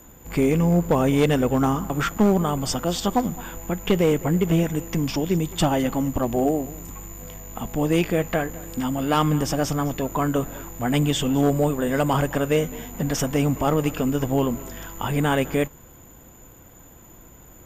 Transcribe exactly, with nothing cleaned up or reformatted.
కేనోపాయేన లగుణ విష్ణు నామ సహస్రకం పఠ్యదే பண்டிதேர் நித்தியம் சோதிமிச்சாயகம் பிரபோ. அப்போதே கேட்டாள், நாம் எல்லாம் இந்த சகசநாமத்தை உட்காண்டு வணங்கி சொல்லுவோமோ, இவ்வளவு நீளமாக இருக்கிறதே என்ற சந்தேகம் பார்வதிக்கு வந்தது போலும். ஆகினாலே கேட்